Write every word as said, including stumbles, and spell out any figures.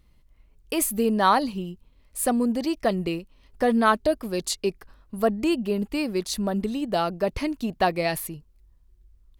ਇਸ ਦੇ ਨਾਲ ਹੀ ਸਮੁੰਦਰੀ ਕੰਢੇ ਕਰਨਾਟਕ ਵਿੱਚ ਇੱਕ ਵੱਡੀ ਗਿਣਤੀ ਵਿੱਚ ਮੰਡਲੀ ਦਾ ਗਠਨ ਕੀਤਾ ਗਿਆ ਸੀ।